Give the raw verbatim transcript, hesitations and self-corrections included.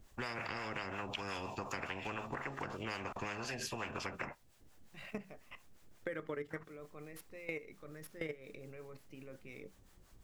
Ahora no puedo tocar ninguno porque pues no ando con esos instrumentos acá. Pero por ejemplo, con este con este nuevo estilo que